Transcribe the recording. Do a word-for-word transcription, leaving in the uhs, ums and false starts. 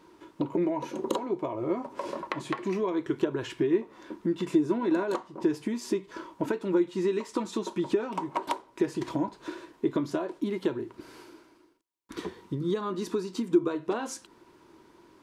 Donc on branche dans le haut-parleur, ensuite toujours avec le câble H P, une petite liaison, et là la petite astuce c'est qu'en fait on va utiliser l'extension speaker du Classic trente, et comme ça il est câblé. Il y a un dispositif de bypass